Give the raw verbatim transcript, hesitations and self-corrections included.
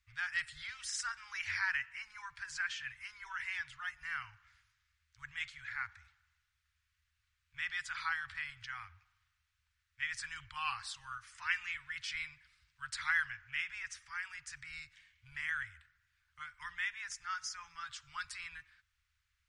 that if you suddenly had it in your possession, in your hands right now, it would make you happy. Maybe it's a higher paying job. Maybe it's a new boss or finally reaching retirement. Maybe it's finally to be married. Or maybe it's not so much wanting